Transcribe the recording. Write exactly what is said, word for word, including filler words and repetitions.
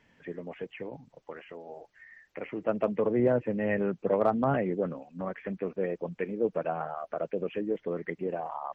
Así lo hemos hecho, por eso resultan tantos días en el programa y, bueno, no exentos de contenido para, para todos ellos, todo el que quiera